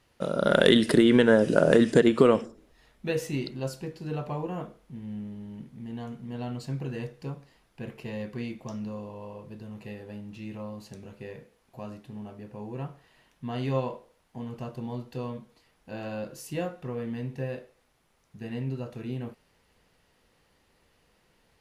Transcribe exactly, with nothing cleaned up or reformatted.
eh, il crimine, il, il pericolo. Beh sì, l'aspetto della paura mm, me ne han- me l'hanno sempre detto perché poi quando vedono che vai in giro sembra che quasi tu non abbia paura, ma io ho notato molto eh, sia probabilmente venendo da Torino